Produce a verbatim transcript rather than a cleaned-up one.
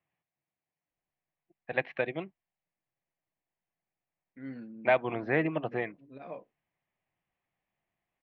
ثلاثة تقريبا. امم لا، برونزية دي مرتين. لا.